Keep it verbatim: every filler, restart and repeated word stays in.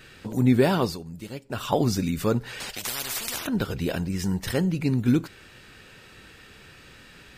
Universum direkt nach Hause liefern, wie gerade viele andere, die an diesen trendigen Glück